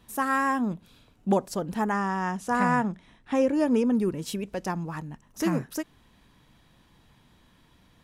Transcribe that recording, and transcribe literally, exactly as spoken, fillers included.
สร้างบทสนทนาสร้างให้เรื่องนี้มันอยู่ในชีวิตประจำวันอ่ะซึ่งซึ่ง